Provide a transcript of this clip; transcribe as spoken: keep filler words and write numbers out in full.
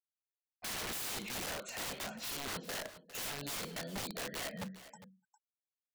具有采访新闻的专业能力的人。